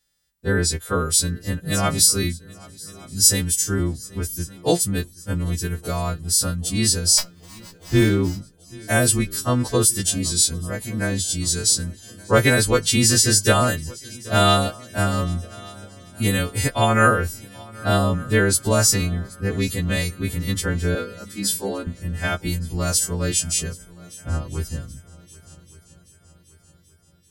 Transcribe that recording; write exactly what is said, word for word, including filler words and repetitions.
there is a curse. And, and, and obviously, the same is true with the ultimate anointed of God, the Son Jesus, who, as we come close to Jesus and recognize Jesus and recognize what Jesus has done, uh, um, you know, on earth, um, there is blessing that we can make. We can enter into a, a peaceful and, and happy and blessed relationship uh, with Him.